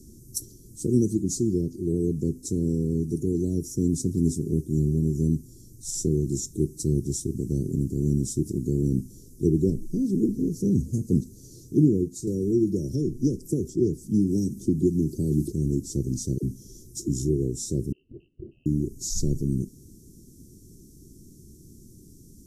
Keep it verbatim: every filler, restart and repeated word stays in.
So I don't know if you can see that, Laura, but uh, the Go Live thing, something isn't working on one of them. So we'll just get uh, disable that one and go in and see if it'll go in. There we go. That was a weird little thing. Happened. Anyway, uh, there you go. Hey, look, folks, if you want to give me a call, you can, eight seven seven, two oh seven, two seven